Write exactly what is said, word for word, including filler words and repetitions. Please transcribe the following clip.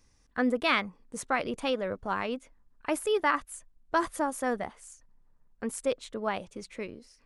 And again, the sprightly tailor replied, I see that, but I'll sew this, and stitched away at his trews.